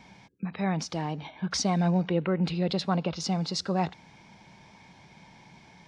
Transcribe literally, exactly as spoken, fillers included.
My parents died. Look, Sam, I won't be a burden to you. I just want to get to San Francisco after...